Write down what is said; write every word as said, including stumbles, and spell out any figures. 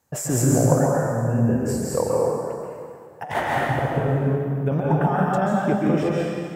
less is more in this. So the more content you push